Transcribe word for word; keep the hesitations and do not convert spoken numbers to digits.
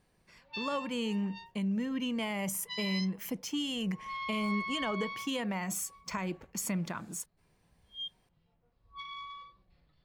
bloating and moodiness and fatigue and, you know, the P M S type symptoms.